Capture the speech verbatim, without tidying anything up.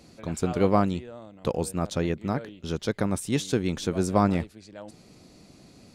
koncentrowani. To oznacza jednak, że czeka nas jeszcze większe wyzwanie.